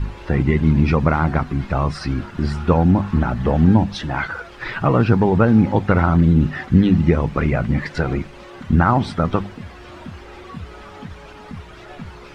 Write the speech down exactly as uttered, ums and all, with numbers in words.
V tej dediny žobrák a pýtal si z dom na dom nocľah, ale že bol veľmi otrhaný, nikde ho prijať nechceli. Na ostatok